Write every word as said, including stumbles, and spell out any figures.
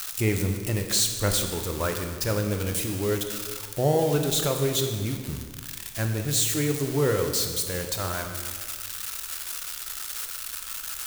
gave them inexpressible delight in telling them in a few words all the discoveries of Newton and the history of the world since their time.